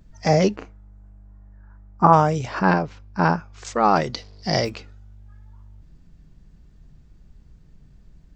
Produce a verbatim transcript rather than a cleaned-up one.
egg. I have a fried egg.